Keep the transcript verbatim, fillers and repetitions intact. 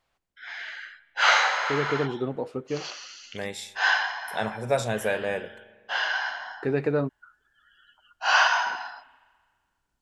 كده كده مش جنوب افريقيا. ماشي. انا حطيتها عشان اسالها لك. كده كده